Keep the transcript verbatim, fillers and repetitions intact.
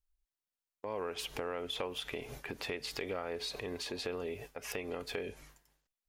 Boris Berezovsky could teach the guys in Sicily a thing or two.